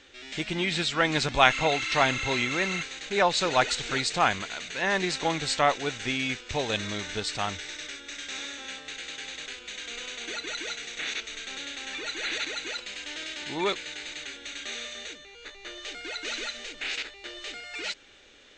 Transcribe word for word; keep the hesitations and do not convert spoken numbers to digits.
He can use his ring as a black hole to try and pull you in. He also likes to freeze time, and he's going to start with the pull-in move this time. Whoop.